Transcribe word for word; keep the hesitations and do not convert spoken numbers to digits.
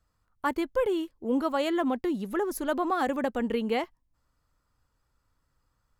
அதெப்படி உங்க வயல்ல மட்டும் இவ்வளவு சுலபமா அறுவடை பண்றீங்க?